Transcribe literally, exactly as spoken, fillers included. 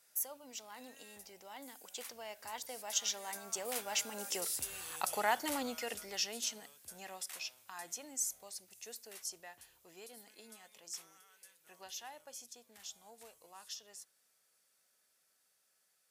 С особым желанием и индивидуально, учитывая каждое ваше желание, делаю ваш маникюр. Аккуратный маникюр для женщины не роскошь, а один из способов чувствовать себя уверенно и неотразимо. Приглашаю посетить наш новый лакшери